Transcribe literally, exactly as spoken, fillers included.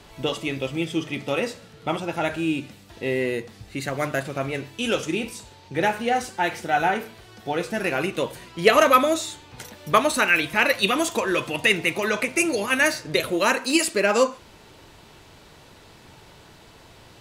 doscientos mil suscriptores. Vamos a dejar aquí, eh, si se aguanta esto también, y los grids. Gracias a Extra Life por este regalito. Y ahora vamos... Vamos a analizar y vamos con lo potente, con lo que tengo ganas de jugar y esperado.